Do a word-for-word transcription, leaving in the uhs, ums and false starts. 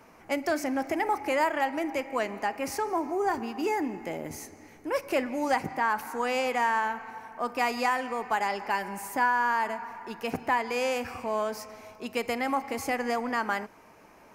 Entonces nos tenemos que dar realmente cuenta que somos Budas vivientes. No es que el Buda está afuera o que hay algo para alcanzar y que está lejos y que tenemos que ser de una manera.